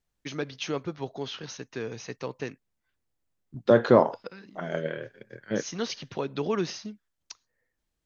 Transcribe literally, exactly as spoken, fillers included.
que je m'habitue un peu pour construire cette, euh, cette antenne. D'accord. Euh, Euh, ouais. Sinon, ce qui pourrait être drôle aussi,